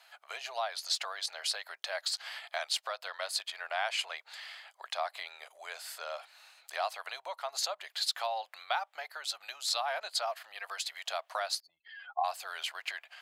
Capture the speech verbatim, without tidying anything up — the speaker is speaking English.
visualize the stories in their sacred texts, and spread their message internationally. We're talking with uh, the author of a new book on the subject. It's called Map Makers of New Zion. It's out from University of Utah Press. The author is Richard